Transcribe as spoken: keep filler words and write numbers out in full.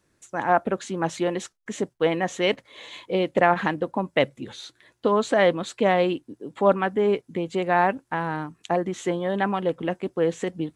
aproximaciones que se pueden hacer eh, trabajando con péptidos. Todos sabemos que hay formas de, de llegar a, al diseño de una molécula que puede servir